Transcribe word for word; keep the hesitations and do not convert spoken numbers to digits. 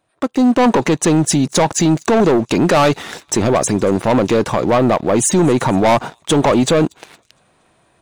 北京當局嘅政治作戰高度警戒。正喺華盛頓訪問嘅台灣立委蕭美琴話：中國已將